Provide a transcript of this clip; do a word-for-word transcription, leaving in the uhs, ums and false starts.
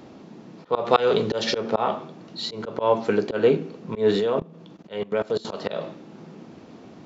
Toa Payoh Industrial Park, Singapore Philatelic Museum, and Raffles Hotel.